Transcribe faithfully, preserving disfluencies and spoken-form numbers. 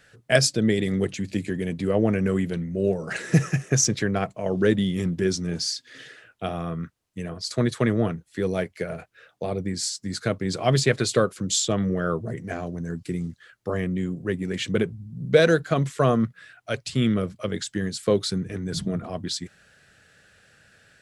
estimating what you think you're going to do. I want to know even more since you're not already in business. Um, you know, it's twenty twenty-one. I feel like uh, a lot of these, these companies obviously have to start from somewhere right now when they're getting brand new regulation, but it better come from a team of, of experienced folks. And, and this one, obviously,